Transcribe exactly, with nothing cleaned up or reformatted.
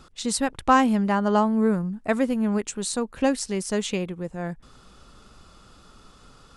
She swept by him down the long room, everything in which was so closely associated with her.